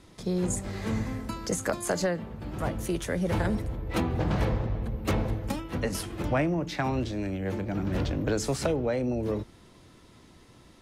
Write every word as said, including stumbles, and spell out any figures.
He's just got such a bright future ahead of him. It's way more challenging than you're ever going to imagine, but it's also way more